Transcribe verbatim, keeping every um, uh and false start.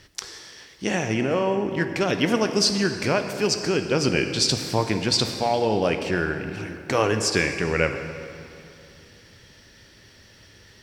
Yeah, you know, your gut. You ever like listen to your gut? It feels good, doesn't it? Just to fucking, just to follow like your, your gut instinct or whatever.